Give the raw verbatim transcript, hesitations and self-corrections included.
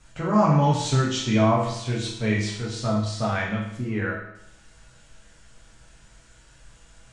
Geronimo searched the officer's face for some sign of fear.